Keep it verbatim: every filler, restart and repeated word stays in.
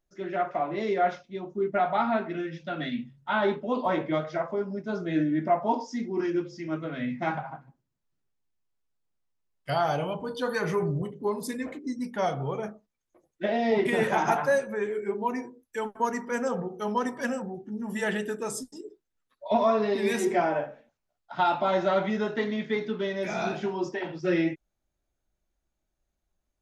que eu já falei, eu acho que eu fui para Barra Grande também. Ah, e olha, pior que já foi muitas vezes. E para Porto Seguro ainda por cima também. Caramba, pô, tu já viajou muito, pô, eu não sei nem o que te indicar agora. Porque Eita. até eu, eu, moro em, eu moro em Pernambuco, eu moro em Pernambuco, não viajei tanto assim. Olha aí, nesse... cara. Rapaz, a vida tem me feito bem nesses cara... últimos tempos aí.